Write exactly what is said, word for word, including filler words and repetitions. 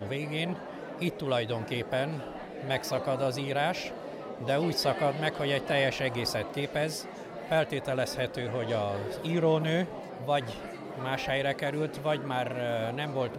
A végén itt tulajdonképpen megszakad az írás, de úgy szakad meg, hogy egy teljes egészet képez. Feltételezhető, hogy az írónő vagy más helyre került, vagy már nem volt